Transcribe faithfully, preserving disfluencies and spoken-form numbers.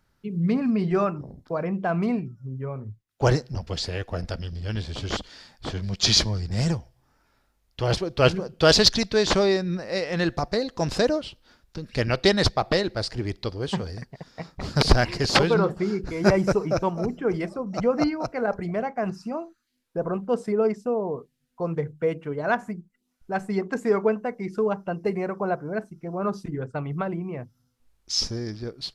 Y mil millones, cuarenta mil millones. Cuare- No puede ser cuarenta mil millones, eso es, eso es muchísimo dinero. ¿Tú has, tú has- tú has escrito eso en, en el papel con ceros? Que no tienes papel para escribir todo eso, ¿eh? O sea, que eso No, es... pero sí, que ella hizo, hizo mucho y eso, yo digo que la primera canción de pronto sí lo hizo con despecho, ya la, si- la siguiente se dio cuenta que hizo bastante dinero con la primera, así que bueno, siguió esa misma línea. Sí, yo,